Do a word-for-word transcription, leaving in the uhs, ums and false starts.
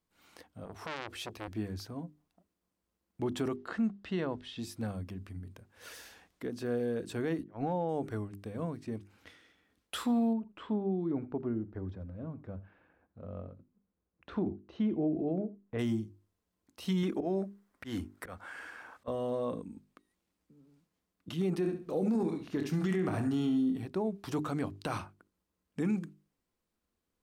어, 후회 없이 데뷔해서 모쪼록 큰 피해 없이 지나가길 빕니다. 그러니까 제, 저희가 영어 배울 때요, 이제 to, to 용법을 배우잖아요. 그러니까 어, to, T O O A, T O B. 그러니까 어, 이게 이제 너무 준비를 많이 해도 부족함이 없다는